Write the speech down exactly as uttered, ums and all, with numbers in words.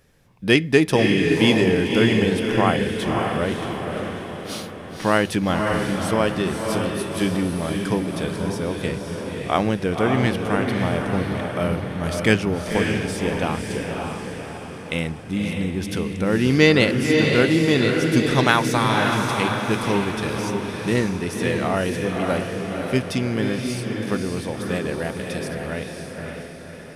They they told me to be there thirty minutes prior to it, right? Prior to my appointment. So I did so, to do my COVID test. And I said, okay. I went there thirty minutes prior to my appointment, uh, my scheduled appointment to see a doctor. And these niggas took thirty minutes, thirty minutes to come outside and take the COVID test. Then they said, all right, it's going to be like fifteen minutes for the results. They had that rapid testing, right?